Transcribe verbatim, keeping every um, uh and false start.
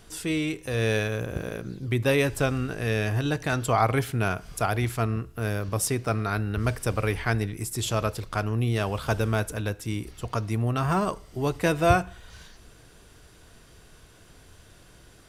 في بداية هل لك أن تعرفنا تعريفا بسيطا عن مكتب الريحاني للاستشارات القانونية والخدمات التي تقدمونها، وكذا